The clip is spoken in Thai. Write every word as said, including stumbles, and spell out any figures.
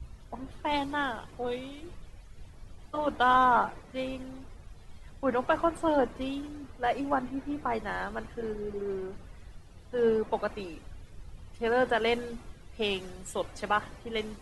โอ้ยแฟนอ่ะโอ้ยสุดอ่ะจริงอุ๋ยต้องไปคอนเสิร์ตจริงและอีกวันที่พี่ไปนะมันคือคือปกติเทเลอร์จะเล่นเพลงสดใช่ปะที่เล่น